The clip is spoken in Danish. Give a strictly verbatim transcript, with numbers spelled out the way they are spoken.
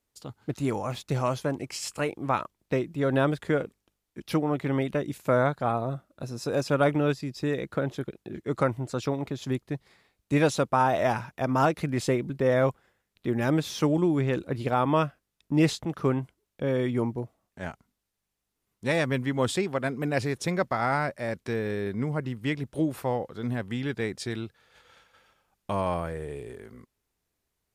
Men det, er jo også, det har også været en ekstrem varm dag. De har jo nærmest kørt to hundrede kilometer i fyrre grader. Altså, så altså, er der ikke noget at sige til, at koncentrationen kan svigte. Det, der så bare er, er meget kritisabelt, det er jo, det er jo nærmest solouheld, og de rammer næsten kun øh, Jumbo. Ja. Ja, ja, men vi må se, hvordan... Men altså, jeg tænker bare, at øh, nu har de virkelig brug for den her hviledag til at, øh,